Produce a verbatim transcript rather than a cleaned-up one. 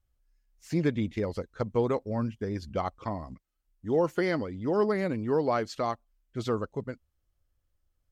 See the details at Kubota Orange Days dot com. Your family, your land, and your livestock deserve equipment